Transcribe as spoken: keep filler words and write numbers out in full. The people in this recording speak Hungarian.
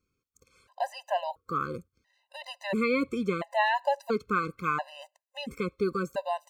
Az italokkal. Üdítő helyett így a teákat vagy pár kávét. Mindkettő gazdag